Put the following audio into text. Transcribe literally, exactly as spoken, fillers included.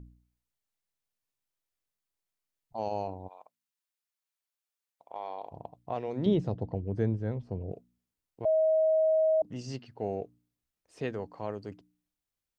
ああ。ああ、あの、ニーサとかも全然、その、わ一時期こう、制度が変わる時